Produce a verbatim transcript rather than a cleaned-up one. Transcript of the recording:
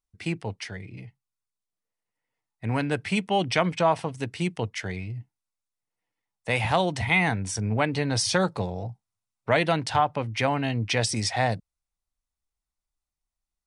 peepal tree. And when the people jumped off of the peepal tree, they held hands and went in a circle right on top of Jonah and Jesse's head.